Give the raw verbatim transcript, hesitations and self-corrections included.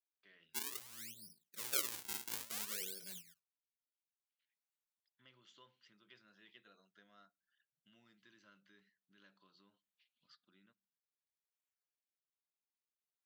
Me gustó, siento que es una serie que trata un tema muy interesante del acoso masculino.